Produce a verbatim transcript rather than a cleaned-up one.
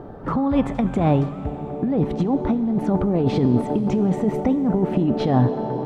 Call it a day. Lift your payments operations into a sustainable future.